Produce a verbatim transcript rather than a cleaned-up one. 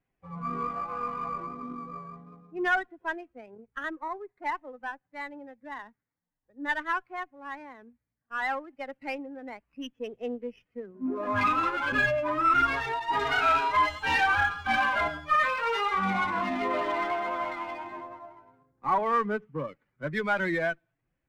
You know, it's a funny thing. I'm always careful about standing in a draft. But no matter how careful I am, I always get a pain in the neck teaching English, too. Our Miss Brooks. Have you met her yet?